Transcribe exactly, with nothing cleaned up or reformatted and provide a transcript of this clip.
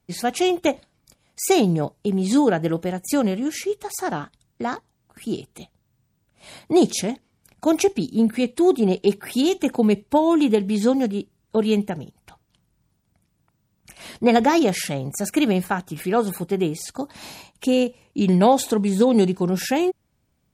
soddisfacente, segno e misura dell'operazione riuscita sarà la quiete. Nietzsche concepì inquietudine e quiete come poli del bisogno di orientamento. Nella Gaia Scienza scrive infatti il filosofo tedesco che il nostro bisogno di conoscenza